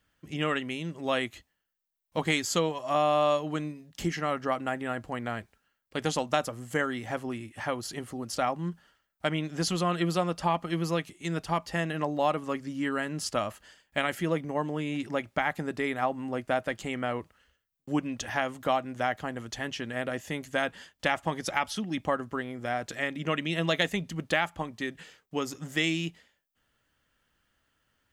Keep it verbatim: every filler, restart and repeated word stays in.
You know what I mean? Like, okay, so uh, when Kaytranada dropped ninety-nine point nine, like there's a that's a very heavily house influenced album. I mean, this was on it was on the top. It was like in the top ten in a lot of like the year end stuff. And I feel like normally, like back in the day, an album like that that came out wouldn't have gotten that kind of attention. And I think that Daft Punk is absolutely part of bringing that. And you know what I mean? And like, I think what Daft Punk did was they,